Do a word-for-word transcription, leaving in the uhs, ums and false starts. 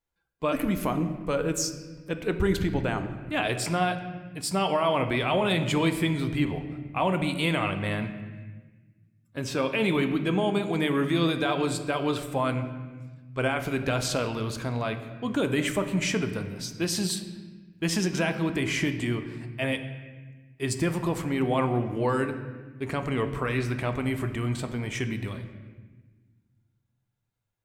But it can be fun, but it's it, it brings people down. Yeah, it's not it's not where I want to be. I want to enjoy things with people. I want to be in on it, man. And so anyway, the moment when they revealed it, that was that was fun. But after the dust settled, it was kind of like, well, good. They fucking should have done this. This is this is exactly what they should do, and it is difficult for me to want to reward the company or praise the company for doing something they should be doing.